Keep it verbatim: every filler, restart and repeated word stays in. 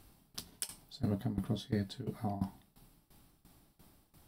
So we come across here to our